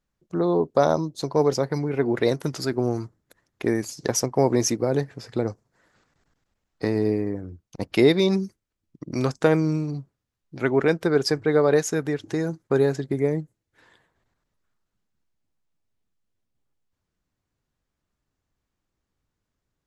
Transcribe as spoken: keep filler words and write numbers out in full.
Ejemplo, Pam son como personajes muy recurrentes, entonces como que es- ya son como principales. Entonces, claro. Eh, Kevin no es tan recurrente, pero siempre que aparece es divertido. Podría decir que Kevin.